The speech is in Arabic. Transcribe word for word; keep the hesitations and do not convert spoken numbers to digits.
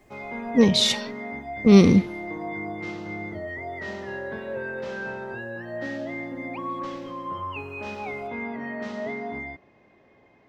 ماشي. امم